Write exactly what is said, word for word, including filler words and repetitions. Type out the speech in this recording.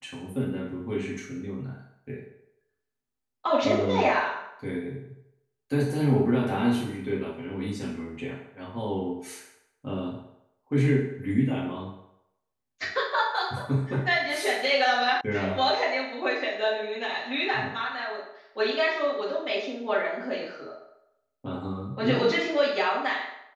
成分，但不会是纯牛奶。对，哦，真的呃，呀？对对对，但但是我不知道答案是不是对的，反正我印象中是这样。然后，呃，会是驴奶吗？那你就选这个了呗。对啊，我肯定不会选择驴奶，驴奶和马奶我，我应该说我都没听过人可以喝。嗯哼，我就我就那听过羊奶。